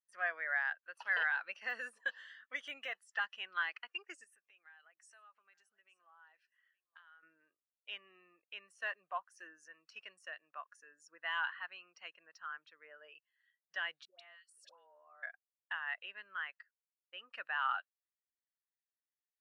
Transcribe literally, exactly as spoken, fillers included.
That's where we're at. That's where we're at because we can get stuck in like, I think this is the thing, right? Like so often we're just living life um, in in certain boxes and ticking certain boxes without having taken the time to really digest or uh, even like think about